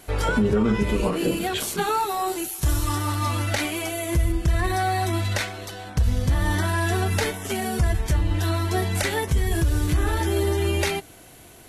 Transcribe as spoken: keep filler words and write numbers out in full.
你的问题就到这里了。